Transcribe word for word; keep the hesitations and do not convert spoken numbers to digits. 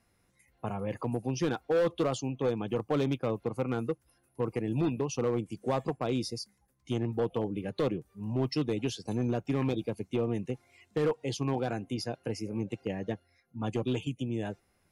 para ver cómo funciona. Otro asunto de mayor polémica, doctor Fernando, porque en el mundo solo veinticuatro países tienen voto obligatorio. Muchos de ellos están en Latinoamérica, efectivamente, pero eso no garantiza precisamente que haya mayor legitimidad